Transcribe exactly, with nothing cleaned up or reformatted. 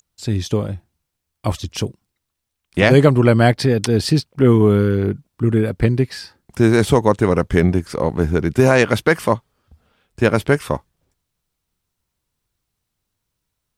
til historie, afsnit to. Ja. Jeg ved ikke, om du lader mærke til, at uh, sidst blev, uh, blev det et appendix. Det, jeg så godt, det var et appendix, og hvad hedder det? Det har jeg respekt for. Det har jeg respekt for.